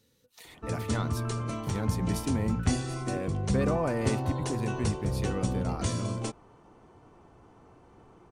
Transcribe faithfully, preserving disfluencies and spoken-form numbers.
E la finanza, finanza e investimenti, eh, però è il tipico esempio di pensiero laterale, no?